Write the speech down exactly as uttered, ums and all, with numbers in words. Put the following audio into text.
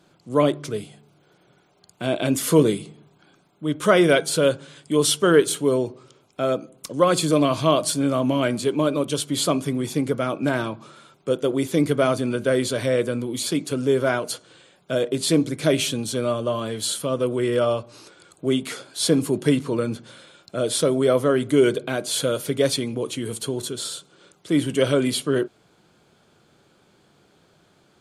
rightly uh, and fully. We pray that uh, your spirits will uh, write it on our hearts and in our minds. It might not just be something we think about now, but that we think about in the days ahead, and that we seek to live out uh, its implications in our lives. Father, we are weak, sinful people, and uh, so we are very good at uh, forgetting what you have taught us. Please, with your Holy Spirit,